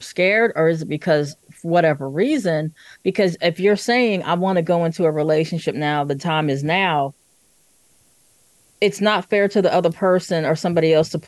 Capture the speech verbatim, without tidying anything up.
scared, or is it because for whatever reason? Because if you're saying I want to go into a relationship now, the time is now, it's not fair to the other person or somebody else to